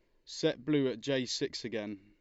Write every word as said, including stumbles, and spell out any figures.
Set blue at J six again.